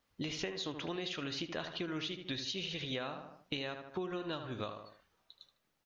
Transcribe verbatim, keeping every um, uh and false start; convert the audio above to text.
Les scènes sont tournées sur le site archéologique de Sigiriya et à Polonnaruva.